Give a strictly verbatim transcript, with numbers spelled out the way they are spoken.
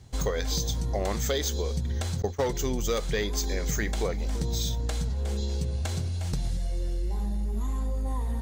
Quest on Facebook for Pro Tools updates and free plugins.